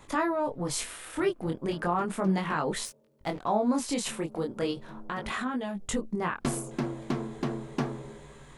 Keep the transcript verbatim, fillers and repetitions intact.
Tara was frequently gone from the house, and almost as frequently Aunt Hannah took naps.